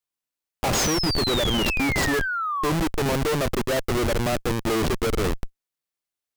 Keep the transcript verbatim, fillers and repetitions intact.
A seguito dell'armistizio, egli comandò una brigata dell'armata inglese del re.